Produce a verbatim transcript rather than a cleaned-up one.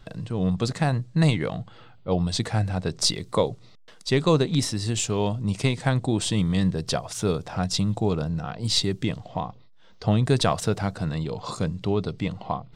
就我们不是看内容，而我们是看它的结构。结构的意思是说，你可以看故事里面的角色他经过了哪一些变化，同一个角色他可能有很多的变化，